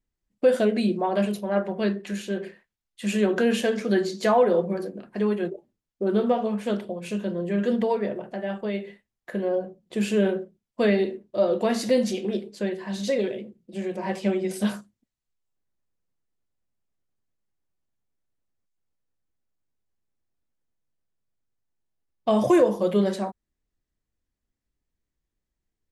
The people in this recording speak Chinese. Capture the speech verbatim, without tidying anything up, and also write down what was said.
会很礼貌，但是从来不会就是就是有更深处的交流或者怎么样，他就会觉得伦敦办公室的同事可能就是更多元嘛，大家会可能就是会呃关系更紧密，所以他是这个原因，我就觉得还挺有意思的。呃，会有合作的项目。